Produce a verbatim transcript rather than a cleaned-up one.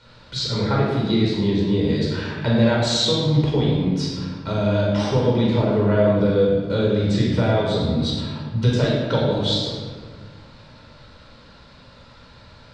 And we had it for years and years and years, and then at some point, uh, probably kind of around the early two thousands, the tape got lost.